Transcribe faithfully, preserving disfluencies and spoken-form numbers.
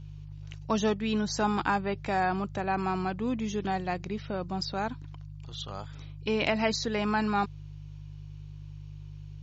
Aujourd'hui, nous sommes avec euh, Murtala Mamadou du journal La Griffe. Bonsoir. Bonsoir. Et El Hadj Souleymane Mamadou.